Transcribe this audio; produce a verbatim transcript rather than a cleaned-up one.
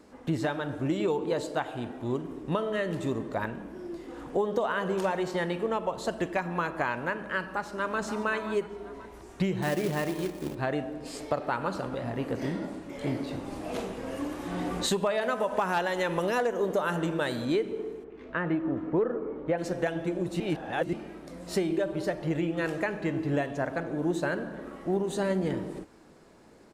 di zaman beliau yastahibun, menganjurkan untuk ahli warisnya niku napa sedekah makanan atas nama si mayit di hari-hari itu, hari pertama sampai hari ketujuh, supaya napa pahalanya mengalir untuk ahli mayit, ahli kubur yang sedang diuji, sehingga bisa diringankan dan dilancarkan urusan urusannya.